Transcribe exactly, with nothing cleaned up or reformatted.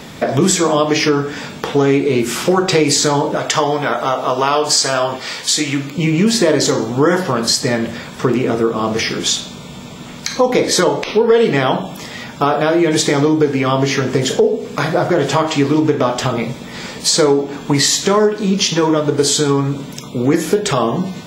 That looser embouchure play a forte tone, a, tone, a, a loud sound, so you, you use that as a reference then for the other embouchures. Okay, so we're ready now. Uh, now that you understand a little bit of the embouchure and things, oh, I've got to talk to you a little bit about tonguing. So we start each note on the bassoon with the tongue.